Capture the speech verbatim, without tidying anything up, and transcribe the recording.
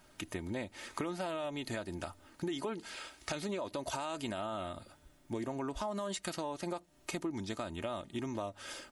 있기 때문에 그런 사람이 돼야 된다. 근데 이걸 단순히 어떤 과학이나 뭐 이런 걸로 환원시켜서 생각해볼 문제가 아니라 이른바